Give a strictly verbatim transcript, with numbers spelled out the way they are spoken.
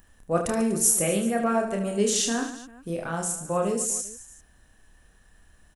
"What are you saying about the militia?" he asked Boris.